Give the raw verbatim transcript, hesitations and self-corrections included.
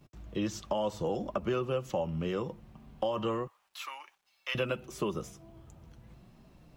It is also available for mail order through internet sources.